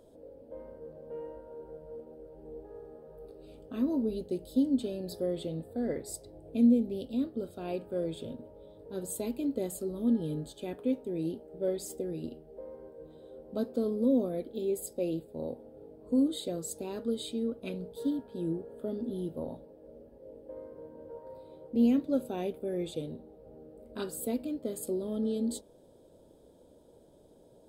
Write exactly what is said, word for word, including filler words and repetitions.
I will read the King James Version first, and then the Amplified Version of Second Thessalonians chapter three, verse three. But the Lord is faithful, who shall establish you and keep you from evil. The Amplified Version of Second Thessalonians